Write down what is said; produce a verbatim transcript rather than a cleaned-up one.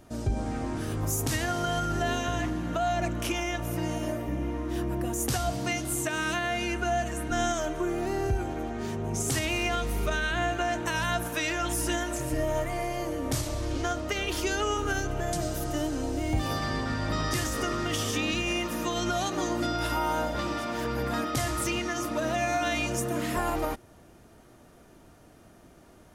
I'm still alive, but I can't feel. I got stuff inside, but it's not real. They say I'm fine, but I feel synthetic. Nothing human left in me. Just a machine full of moving parts. I got emptiness where I used to have a